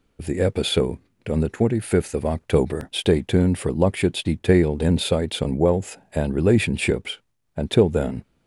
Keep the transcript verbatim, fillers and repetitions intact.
of the episode on the twenty-fifth of October. Stay tuned for Lakshit's detailed insights on wealth and relationships. Until then.